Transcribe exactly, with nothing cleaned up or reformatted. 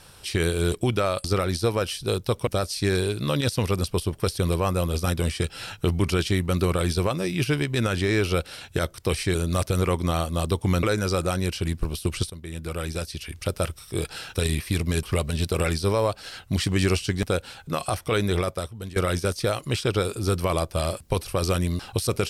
się uda zrealizować, to kotacje no, nie są w żaden sposób kwestionowane, one znajdą się w budżecie i będą realizowane i żywię mnie nadzieję, że jak ktoś się na ten rok na, na dokument kolejne zadanie, czyli po prostu przystąpienie do realizacji, czyli przetarg tej firmy, która będzie to realizowała, musi być rozstrzygnięte, no a w kolejnych latach będzie realizacja. Myślę, że ze dwa lata potrwa, zanim ostatecznie